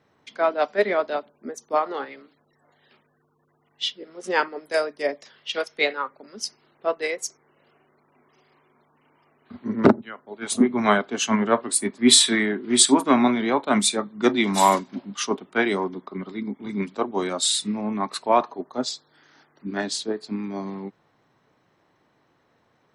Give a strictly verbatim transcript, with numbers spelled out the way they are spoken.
kādā periodā mēs plānojam šim uzņēmumam deleģēt šos pienākumus. Paldies! Jā, paldies. Līgumā, ja tiešām ir aprakstīti visi, visi uzdevumi. Man ir jautājums, ja gadījumā šo te periodu, kad līgums darbojās, nu, nāks klāt kaut kas, tad mēs veicam